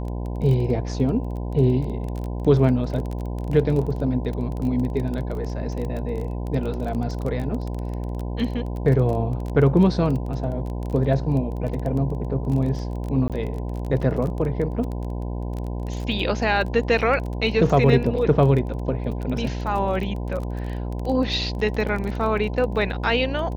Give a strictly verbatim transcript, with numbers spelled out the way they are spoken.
eh, de acción, eh, pues bueno, o sea, yo tengo justamente como que muy metida en la cabeza esa idea de, de los dramas coreanos, Ujú. pero, pero ¿cómo son? O sea, ¿podrías como platicarme un poquito cómo es uno de, de terror, por ejemplo? Sí, o sea, de terror, Tu ellos tienen favorito, muy... tu favorito, por ejemplo, no Mi sé. favorito. Ush, de terror, mi favorito. Bueno, hay uno